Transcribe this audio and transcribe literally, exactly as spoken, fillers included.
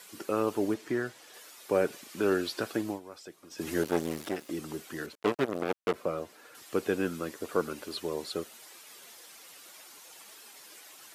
of a wit beer, but there's definitely more rusticness in here than you get in wit beers, both in the malt profile, but then in like the ferment as well. So